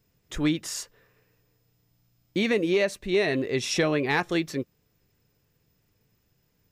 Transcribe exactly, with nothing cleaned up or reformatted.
tweets. Even E S P N is showing athletes and